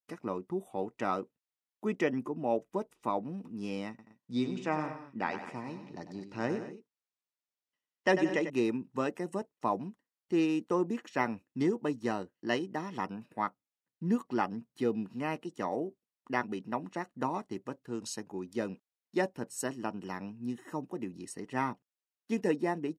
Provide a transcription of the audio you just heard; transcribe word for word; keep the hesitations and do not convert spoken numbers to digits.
các loại thuốc hỗ trợ. Quy trình của một vết phỏng nhẹ diễn ra đại khái là như thế. Theo những trải nghiệm với cái vết phỏng thì tôi biết rằng nếu bây giờ lấy đá lạnh hoặc nước lạnh chùm ngay cái chỗ đang bị nóng rát đó thì vết thương sẽ nguội dần, da thịt sẽ lành lặn như không có điều gì xảy ra. Nhưng thời gian để